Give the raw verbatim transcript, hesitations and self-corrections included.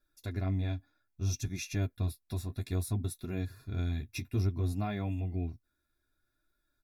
w Instagramie, że rzeczywiście to, to są takie osoby, z których ci, którzy go znają, mogą